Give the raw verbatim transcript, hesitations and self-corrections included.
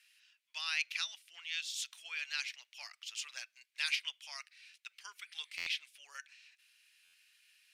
by California's Sequoia National Park. So sort of that national park, the perfect location for it.